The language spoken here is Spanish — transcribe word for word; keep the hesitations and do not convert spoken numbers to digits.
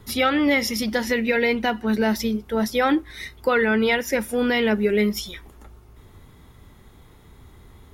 La revolución necesita ser violenta pues la situación colonial se funda en la violencia.